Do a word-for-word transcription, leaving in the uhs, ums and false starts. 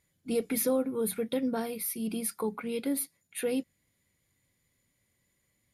The episode was written by series co-creators Trey Parker and Jon Stewart.